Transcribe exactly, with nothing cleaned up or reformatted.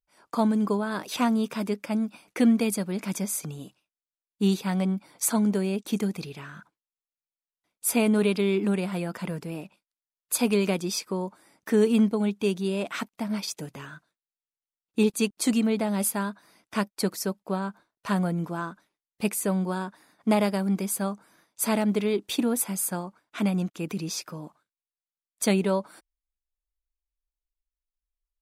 검은고와 향이 가득한 금대접을 가졌으니 이 향은 성도의 기도들이라. 새 노래를 노래하여 가로되 책을 가지시고 그 인봉을 떼기에 합당하시도다. 일찍 죽임을 당하사 각 족속과 방언과 백성과 나라 가운데서 사람들을 피로 사서 하나님께 드리시고 저희로